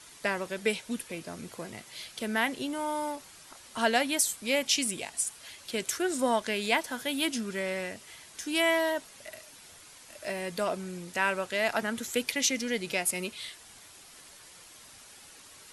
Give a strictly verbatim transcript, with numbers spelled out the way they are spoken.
در واقع بهبود پیدا میکنه که من اینو حالا یه, یه چیزی است که توی واقعیت آخه یه جوره، توی در واقع آدم تو فکرش یه جوره دیگه است. یعنی